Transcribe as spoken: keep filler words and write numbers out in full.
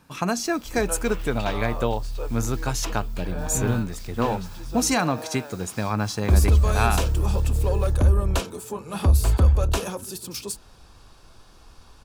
話し合う機会を作るっていうのが意外と難しかったりもするんですけど、もしあのきちっとですねお話し合いができたら、